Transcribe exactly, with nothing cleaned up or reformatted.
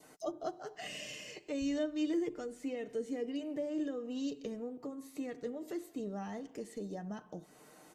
He ido a miles de conciertos y a Green Day lo vi en un concierto, en un festival que se llama O.